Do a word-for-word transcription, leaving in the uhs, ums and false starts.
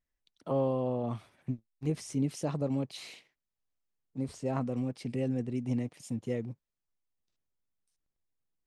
اه، نفسي نفسي احضر ماتش. نفسي احضر ماتش ريال مدريد هناك في سانتياغو.